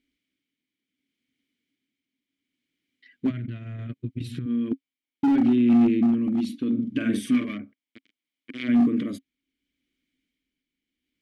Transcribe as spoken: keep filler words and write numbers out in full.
Guarda, ho visto una che non ho visto da nessuna parte. Era in contrasto.